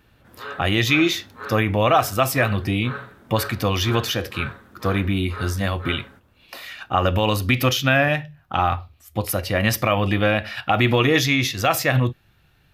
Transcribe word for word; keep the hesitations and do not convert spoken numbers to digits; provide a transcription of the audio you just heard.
A Ježíš, ktorý bol raz zasiahnutý, poskytol život všetkým, ktorí by z neho pili. Ale bolo zbytočné a v podstate aj nespravodlivé, aby bol Ježíš zasiahnutý